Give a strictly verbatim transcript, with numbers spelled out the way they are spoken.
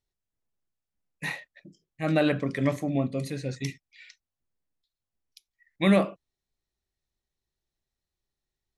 Ándale, porque no fumo, entonces así. Bueno,